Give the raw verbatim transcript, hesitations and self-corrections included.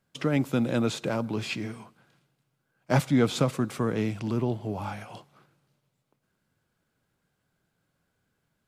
strengthen and establish you after you have suffered for a little while.